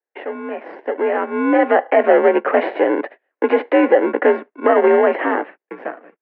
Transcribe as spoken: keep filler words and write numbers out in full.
myth that we are never, ever really questioned. We just do them because, well, we always have. Exactly.